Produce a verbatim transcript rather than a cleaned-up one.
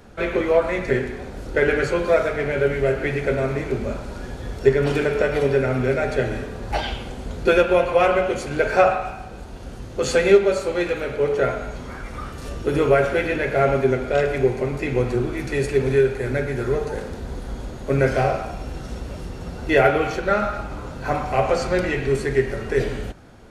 कोई और नहीं थे। पहले मैं सोच रहा था कि मैं रवि वाजपेयी जी का नाम नहीं लूँगा, लेकिन मुझे लगता है कि मुझे नाम लेना चाहिए। तो जब वो अखबार में कुछ लिखा तो संयोग बस सुबह जब मैं पहुँचा तो जो वाजपेयी जी ने कहा, मुझे लगता है कि वो पंक्ति बहुत ज़रूरी थी, इसलिए मुझे कहने की ज़रूरत है। उन्होंने कहा कि आलोचना हम आपस में भी एक दूसरे के करते हैं,